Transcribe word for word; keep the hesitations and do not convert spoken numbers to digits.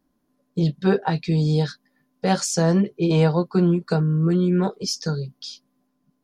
Il peut accueillir personnes et est reconnu comme monument historique.